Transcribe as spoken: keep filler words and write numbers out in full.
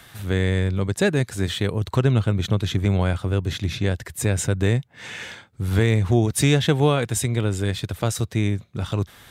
ולא בצדק, זה שעוד קודם לכן בשנות ה-שבעים הוא היה חבר בשלישיית קצה השדה, והוא הוציא השבוע את הסינגל הזה שתפס אותי לחלוטין.